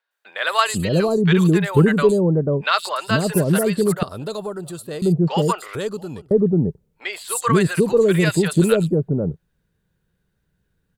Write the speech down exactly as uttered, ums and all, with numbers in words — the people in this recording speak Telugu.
నెలవారీ బిల్లు పెరుగుతూనే ఉండటం, నాకు అందాల్సిన సర్వీస్ కూడా అందకపోవడం చూస్తే కోపం రేగుతుంది. మీ సూపర్వైజర్కు ఫిర్యాదు చేస్తున్నాను.